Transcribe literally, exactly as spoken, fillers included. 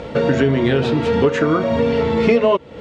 presuming innocence, butcherer. You know,